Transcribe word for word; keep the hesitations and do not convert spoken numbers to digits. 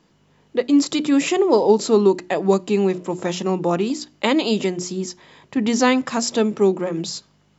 The institution will also look at working with professional bodies and agencies to design custom programmes.